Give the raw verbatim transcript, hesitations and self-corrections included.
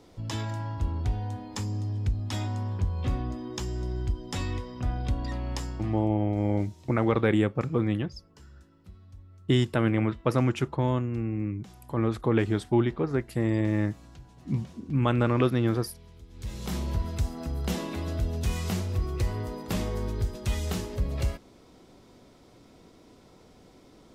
Como una guardería para los niños. Y también digamos, pasa mucho con, con los colegios públicos de que mandan a los niños a...